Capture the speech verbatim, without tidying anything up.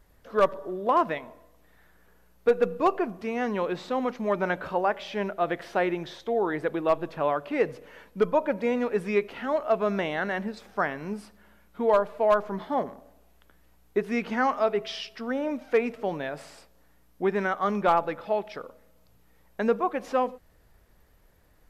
grew up loving. But the book of Daniel is so much more than a collection of exciting stories that we love to tell our kids. The book of Daniel is the account of a man and his friends who are far from home. It's the account of extreme faithfulness within an ungodly culture. And the book itself